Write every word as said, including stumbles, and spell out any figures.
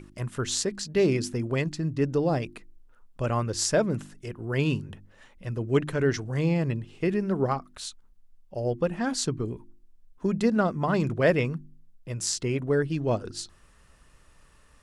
and for six days they went and did the like. But on the seventh it rained, and the woodcutters ran and hid in the rocks, all but Hassebu, who did not mind wetting, and stayed where he was.